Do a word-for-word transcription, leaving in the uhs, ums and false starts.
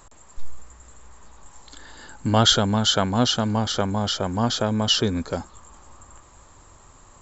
маша маша маша маша маша маша машинка